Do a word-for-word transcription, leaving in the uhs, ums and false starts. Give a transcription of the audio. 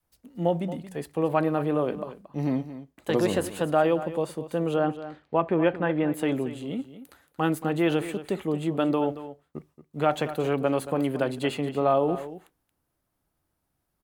Moby Dick, to jest polowanie na wieloryba. Mhm. Te gry się sprzedają po prostu tym, że łapią jak najwięcej ludzi, mając nadzieję, że wśród tych ludzi będą gracze, którzy będą skłonni wydać dziesięć dolarów,